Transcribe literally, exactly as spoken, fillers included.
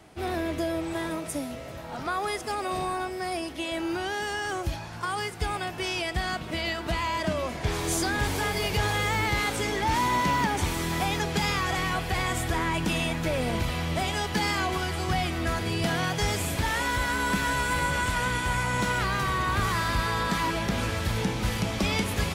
The mountain, I'm always gonna wanna make it move. Always gonna be an uphill battle. Sometimes you're gonna have to lose. Ain't about how fast I get there. Ain't about what's waiting on the other side. It's the